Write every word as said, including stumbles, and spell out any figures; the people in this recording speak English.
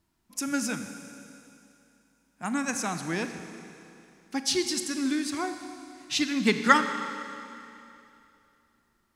Optimism. I know that sounds weird, but she just didn't lose hope. She didn't get grumpy.